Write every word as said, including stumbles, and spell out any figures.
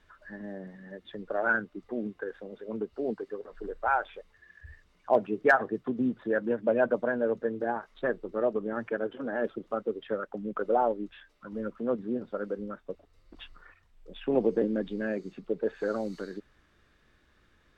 eh, centravanti, punte, sono secondo punte, giocano sulle fasce. Oggi è chiaro che tu dici abbiamo sbagliato a prendere Openda, certo, però dobbiamo anche ragionare sul fatto che c'era comunque Vlahovic, almeno fino a oggi non sarebbe rimasto Vlahovic. Nessuno poteva immaginare che si potesse rompere